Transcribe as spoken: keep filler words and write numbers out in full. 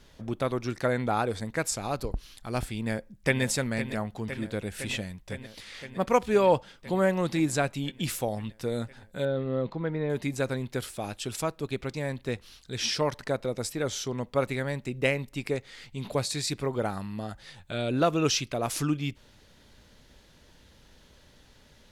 Ha buttato giù il calendario, si è incazzato, alla fine tendenzialmente ha un computer efficiente. Ma proprio come vengono utilizzati i font, eh, come viene utilizzata l'interfaccia, il fatto che praticamente le shortcut della tastiera sono praticamente identiche in qualsiasi programma, eh, la velocità, la fluidità,